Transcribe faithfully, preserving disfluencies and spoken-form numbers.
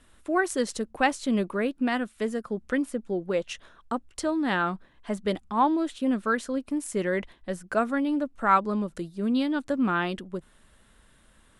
force us to question a great metaphysical principle which, up till now, has been almost universally considered as governing the problem of the union of the mind with